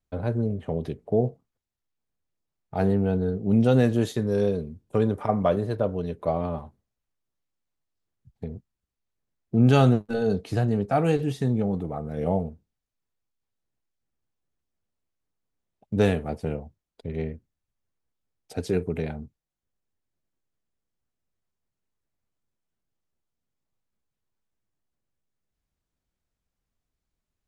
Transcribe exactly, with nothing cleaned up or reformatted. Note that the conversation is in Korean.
하는 경우도 있고, 아니면은 운전해 주시는, 저희는 밤 많이 새다 보니까, 네, 운전은 기사님이 따로 해주시는 경우도 많아요. 네, 맞아요. 되게 자질구레한.